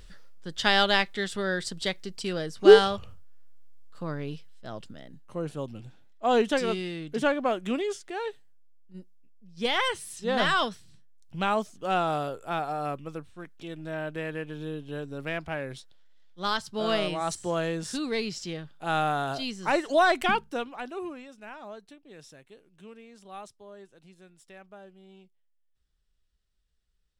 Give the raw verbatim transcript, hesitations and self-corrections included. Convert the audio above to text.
the child actors were subjected to as well. Corey Feldman. Corey Feldman. Oh, you're talking Dude. about you're talking about Goonies guy? N- yes, yeah. Mouth. Mouth. Uh, uh, uh mother freaking uh, da, da, da, da, da, the vampires. Lost Boys. Uh, Lost Boys. Who raised you? Uh, Jesus. I well, I got them. I know who he is now. It took me a second. Goonies, Lost Boys, and he's in Stand By Me.